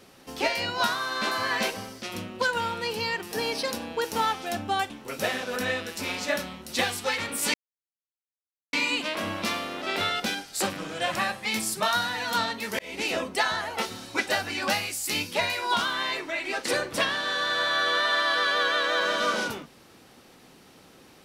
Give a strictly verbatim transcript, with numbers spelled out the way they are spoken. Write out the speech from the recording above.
K Y, we're only here to please you with our report. We'll never ever tease you, just wait and see. So put a happy smile on your radio dial with W A C K Y Radio Toontown.